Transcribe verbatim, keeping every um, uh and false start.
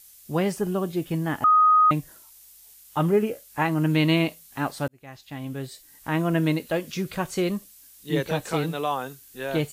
Where's the logic in that? I'm really... Hang on a minute. Outside the gas chambers. Hang on a minute. Don't you cut in. Yeah, you don't cut in. in the line. Yeah. Get